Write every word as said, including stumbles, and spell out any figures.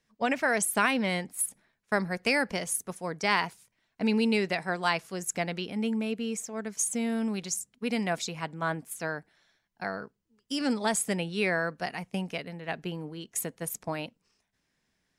One of her assignments from her therapist before death, I mean, we knew that her life was going to be ending maybe sort of soon. We just, we didn't know if she had months or, or even less than a year, but I think it ended up being weeks at this point.